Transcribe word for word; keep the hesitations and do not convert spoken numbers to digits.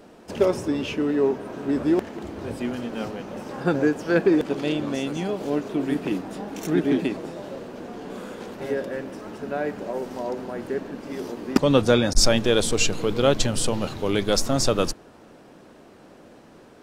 Discuss the issue you, with you. That's even in Armenian. That's very... The main menu or to repeat? Repeat. repeat. Yeah, and tonight our, my deputy of this... Ქონდა ძალიან საინტერესო შეხვედრა ჩემს სომეხ კოლეგასთან, სადაც